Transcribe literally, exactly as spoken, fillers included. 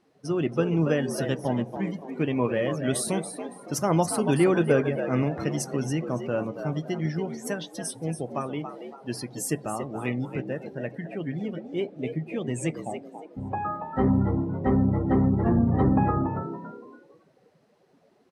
Les bonnes nouvelles se répandent plus vite que les mauvaises. Le son, ce sera un morceau de Léo le Bug, un nom prédisposé quant à notre invité du jour, Serge Tisseron, pour parler de ce qui sépare, ou réunit peut-être, la culture du livre et la culture des écrans.